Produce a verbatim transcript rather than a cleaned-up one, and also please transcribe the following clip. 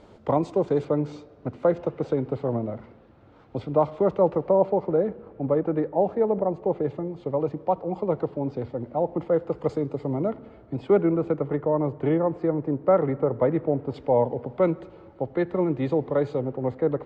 brandstofheffings met vyftig persent te verminder. Ons vandag voorstel ter tafel gelê om buite die algehele brandstofheffing, sowel as die padongelukkefonds-heffing, elk met vyftig persent te verminder, en sodoende Suid-Afrikaners drie rand sewentien per liter by die pomp te spaar op 'n punt waar petrol en dieselpryse met onderskeidelik